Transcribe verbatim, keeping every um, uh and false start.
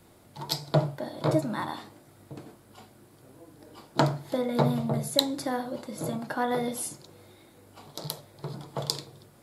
but it doesn't matter. Fill it in the center with the same colors.